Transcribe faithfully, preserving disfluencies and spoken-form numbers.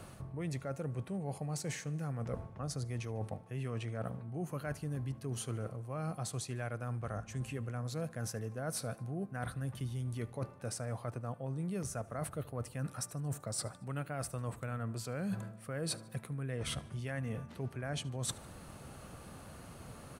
Bu indikator butun vahimasi shundamidi? Men sizga javobim: "Yo'q jigarim, bu faqatgina bitta usuli va asosiylaridan biri. Chunki bilamiz, konsolidatsiya bu narxni keyingi katta sayohatidan oldingi zapravka qilayotgan ostanovkasi. Bunaqa ostanovkalarni biz phase accumulation, ya'ni to'plash bosqichi